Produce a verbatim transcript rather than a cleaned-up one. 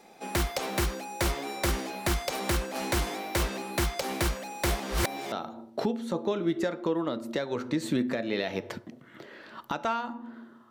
खूप सखोल विचार करूनच त्या गोष्टी स्वीकारलेल्या आहेत. आता